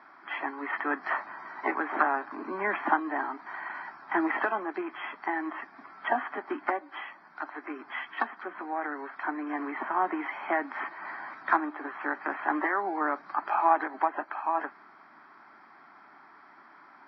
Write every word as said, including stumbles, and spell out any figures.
And we stood, it was uh, near sundown, and we stood on the beach, and just at the edge of the beach, just as the water was coming in, we saw these heads coming to the surface, and there were a, a pod, it was a pod of